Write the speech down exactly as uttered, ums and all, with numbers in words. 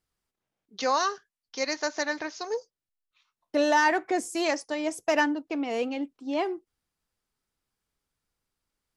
Joa, ¿quieres hacer el resumen? Claro que sí, estoy esperando que me den el tiempo.